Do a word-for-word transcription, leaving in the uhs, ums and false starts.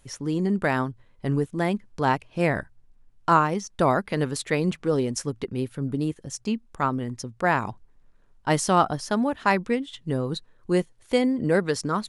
He's lean and brown, and with lank black hair. Eyes, dark and of a strange brilliance, looked at me from beneath a steep prominence of brow. I saw a somewhat high-bridged nose, with thin, nervous nostrils,